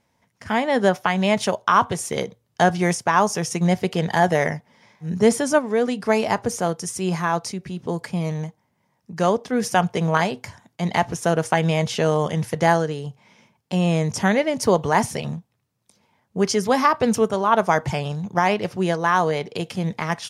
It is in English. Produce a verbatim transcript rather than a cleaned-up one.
kind of the financial opposite of your spouse or significant other, this is a really great episode to see how two people can go through something like an episode of financial infidelity and turn it into a blessing, which is what happens with a lot of our pain, right? If we allow it, it can actually